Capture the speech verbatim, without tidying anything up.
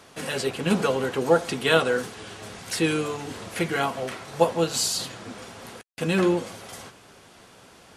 as a canoe builder to work together to figure out, well, what was canoe